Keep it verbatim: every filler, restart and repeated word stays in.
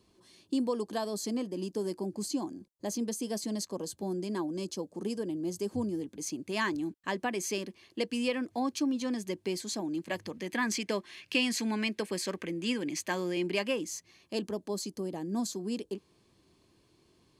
involucrados en el delito de concusión. Las investigaciones corresponden a un hecho ocurrido en el mes de junio del presente año. Al parecer, le pidieron ocho millones de pesos a un infractor de tránsito que en su momento fue sorprendido en estado de embriaguez. El propósito era no subir el